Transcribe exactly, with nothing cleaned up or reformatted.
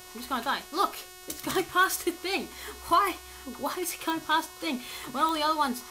I'm just gonna die. Look! It's going past the thing! Why? Why is it going past the thing? When all the other ones